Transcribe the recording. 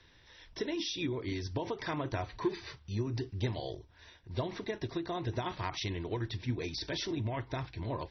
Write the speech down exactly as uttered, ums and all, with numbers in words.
Today's shiur is Bava Kama Daf Kuf Yud Gimel. Don't forget to click on the Daf option in order to view a specially marked Daf Gemara